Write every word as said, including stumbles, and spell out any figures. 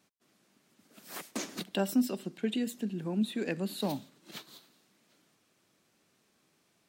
Dozens of the prettiest little homes you ever saw.